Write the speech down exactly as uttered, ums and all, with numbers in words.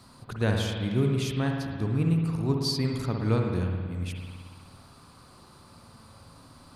מוקדש לעילוי נשמת דומיניק רות שמחה בלונדר ממשפחת